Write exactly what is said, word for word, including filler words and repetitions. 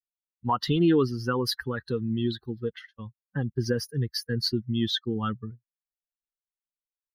Martini was a zealous collector of musical literature and possessed an extensive musical library.